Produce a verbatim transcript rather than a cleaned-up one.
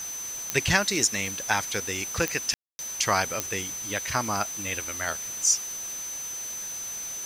The county is named after the Klickitat tribe of the Yakama Native Americans.